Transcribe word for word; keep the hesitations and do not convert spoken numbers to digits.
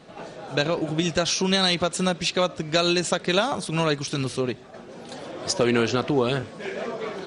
Berra, urbiltasunean aipatzen da pixka bat gal lezakela, zuk nola ikusten duzu hori? Ez da bino esnatu, eh?